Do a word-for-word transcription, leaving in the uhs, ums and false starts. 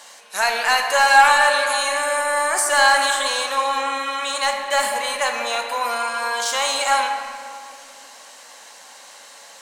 هل أتى على الإنسان حين من الدهر لم يكن شيئا